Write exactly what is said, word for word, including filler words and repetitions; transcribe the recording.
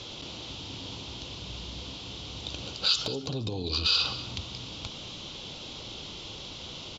Что продолжишь?